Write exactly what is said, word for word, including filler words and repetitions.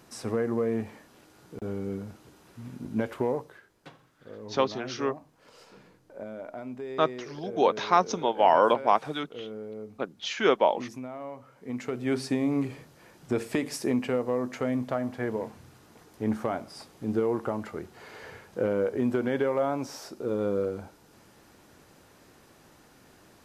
railway network. 萧琴师。那如果他这么玩的话，他就很确保。Is now introducing the fixed interval train timetable in France, in the whole country. Uh, in the Netherlands. Uh,